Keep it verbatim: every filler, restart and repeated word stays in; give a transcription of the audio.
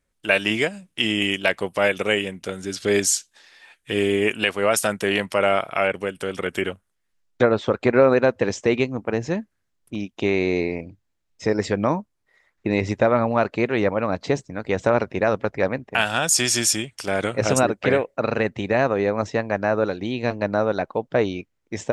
la Liga y la Copa del Rey. Entonces, pues eh, le fue bastante bien para haber vuelto del retiro. Claro, su arquero era Ter Stegen, me parece, y que se lesionó y necesitaban a un arquero y llamaron a Chesney, ¿no? Que ya estaba retirado prácticamente. Ajá, sí, sí, sí, claro, Es un así fue. arquero retirado y aún así han ganado la liga, han ganado la copa y está